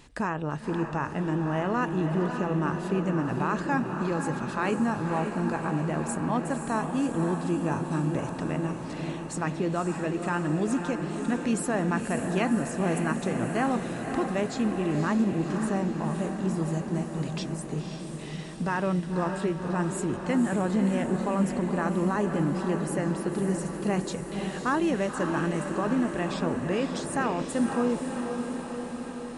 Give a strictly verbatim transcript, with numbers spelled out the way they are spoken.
Karla Filipa Emanuela i Wilhelma Friedemana Bacha, Jozefa Haydna, Wolfganga Amadeusa Mozarta i Ludviga van Beethovena. Svaki od ovih velikana muzike napisao je makar jedno svoje značajno delo pod većim ili manjim uticajem ove izuzetne ličnosti. Baron Gottfried van Swieten rođen je u holandskom gradu Leidenu hiljadu sedamsto trideset treće. ali je već sa dvanaest godina prešao u Beč sa ocem koji